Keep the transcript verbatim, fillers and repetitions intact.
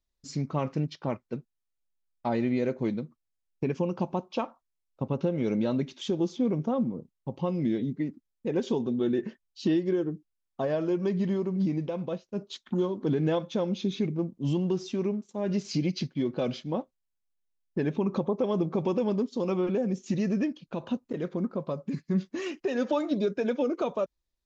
sim kartını çıkarttım. Ayrı bir yere koydum. Telefonu kapatacağım. Kapatamıyorum. Yandaki tuşa basıyorum, tamam mı? Kapanmıyor. İlk telaş oldum, böyle şeye giriyorum. Ayarlarına giriyorum. Yeniden başlat çıkmıyor. Böyle ne yapacağımı şaşırdım. Uzun basıyorum. Sadece Siri çıkıyor karşıma. Telefonu kapatamadım, kapatamadım. Sonra böyle hani Siri'ye dedim ki kapat telefonu, kapat dedim. Telefon gidiyor, telefonu kapat.